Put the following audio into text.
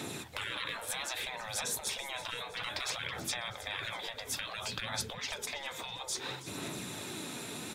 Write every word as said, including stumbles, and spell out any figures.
mit sehr, sehr vielen Resistance-Linien drin. Bei Tesla gibt es ja, wir haben hier die zweihundert Tages Durchschnittslinie vor uns.